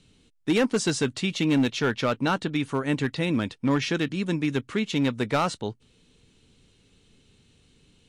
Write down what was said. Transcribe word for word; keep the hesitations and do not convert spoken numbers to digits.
The emphasis of teaching in the church ought not to be for entertainment, nor should it even be the preaching of the gospel.